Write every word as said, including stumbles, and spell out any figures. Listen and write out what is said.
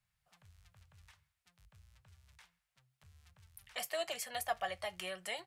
Estoy utilizando esta paleta Gildan